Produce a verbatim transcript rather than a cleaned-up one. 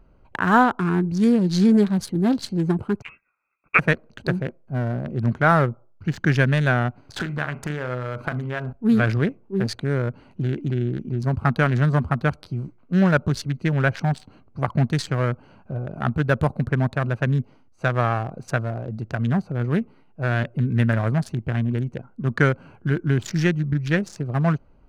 à un biais générationnel chez les emprunteurs. Tout à fait, tout à Mmh. fait. Euh, et donc là, euh, plus que jamais, la solidarité euh, familiale Oui, va jouer oui. parce que euh, les, les- les emprunteurs, les jeunes emprunteurs qui ont la possibilité, ont la chance de pouvoir compter sur euh, euh, un peu d'apport complémentaire de la famille, ça va, ça va être déterminant, ça va jouer. Euh, et- mais malheureusement, c'est hyper inégalitaire. Donc euh, le, le sujet du budget, c'est vraiment le